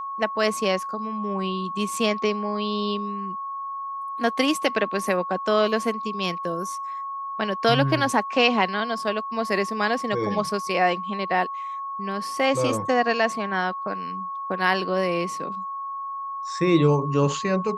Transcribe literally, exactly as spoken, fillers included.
La poesía es como muy diciente y muy, mm, no triste, pero pues evoca todos los sentimientos, bueno, todo lo que Mm, nos aqueja, ¿no? No solo como seres humanos, sino como sí, sociedad en general. No sé si claro. esté relacionado con, con algo de eso. Sí, yo, yo siento